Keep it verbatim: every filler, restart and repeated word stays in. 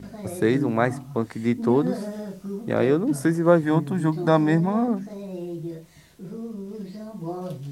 Seis, o mais punk de todos. E aí eu não sei se vai vir outro jogo da mesma.